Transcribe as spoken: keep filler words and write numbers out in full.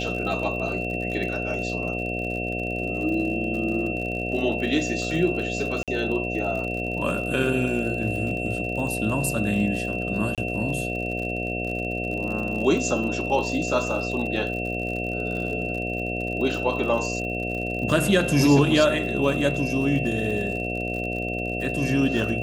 championnat par Paris, depuis que les Qataris sont là. Euh, pour Montpellier, c'est sûr, mais je ne sais pas s'il y a un autre qui a... Ouais, euh, je, je pense Lens a gagné le championnat, je pense. Oui, ça, je crois aussi, ça, ça sonne bien. Euh, oui, je crois que Lens... Bref, il y a toujours, oui, il y a, ouais, il y a toujours eu des... Il y a toujours eu des